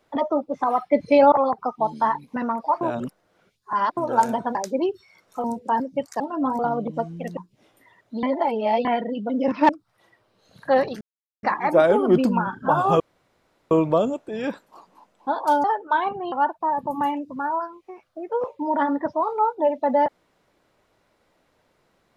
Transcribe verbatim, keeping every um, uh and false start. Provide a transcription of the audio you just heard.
ada tuh pesawat kecil ke kota, memang kota ah, landasan aja. Jadi kalau transit kan memang lalu dipakai biasa ya dari Banjarmasin ke I K M tuh lebih mahal. Mahal banget ya. Heeh, main nih Jakarta atau main ke Malang itu murahan ke sono daripada